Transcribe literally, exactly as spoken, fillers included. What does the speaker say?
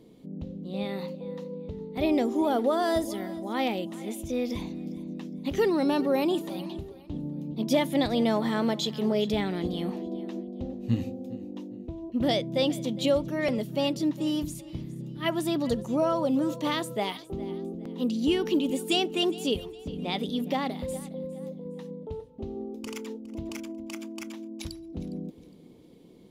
Yeah, I didn't know who I was or why I existed. I couldn't remember anything. I definitely know how much it can weigh down on you. But thanks to Joker and the Phantom Thieves, I was able to grow and move past that. And you can do the same thing too, now that you've got us.